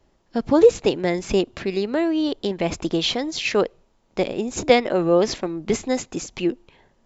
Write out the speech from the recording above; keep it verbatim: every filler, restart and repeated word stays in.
A police statement said preliminary investigations showed the incident arose from business dispute